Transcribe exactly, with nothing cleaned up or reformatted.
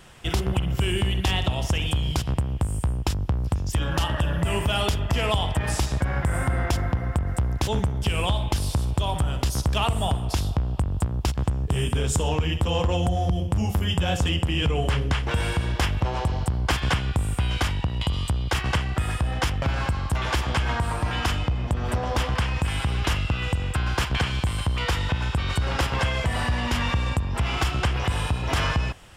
Et loin venait danser. C'est une nouvelle culotte. Une culotte comme un scarmotte. Et de soleil taureau bouffé de ses pirons.